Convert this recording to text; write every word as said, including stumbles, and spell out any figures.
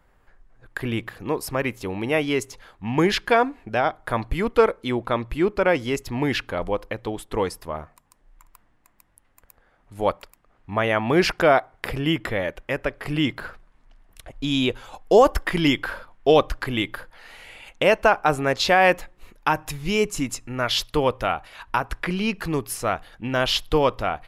Клик. Ну, смотрите, у меня есть мышка, да, компьютер, и у компьютера есть мышка. Вот это устройство. Вот. Моя мышка кликает. Это клик. И отклик, отклик, это означает ответить на что-то, откликнуться на что-то.